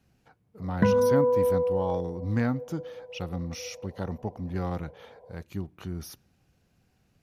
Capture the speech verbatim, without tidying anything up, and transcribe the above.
mais recente, eventualmente. Já vamos explicar um pouco melhor aquilo que se